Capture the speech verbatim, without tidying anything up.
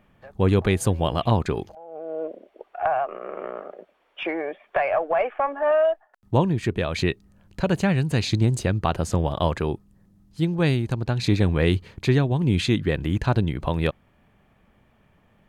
我又被送往了澳洲。王女士表示，她的家人在十年前把她送往澳洲，因为他们当时认为只要王女士远离她的女朋友，